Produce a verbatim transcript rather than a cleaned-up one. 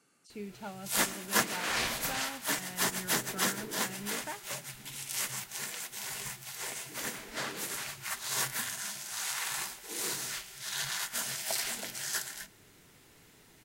to tell us a little bit about yourself and your firm and your practice.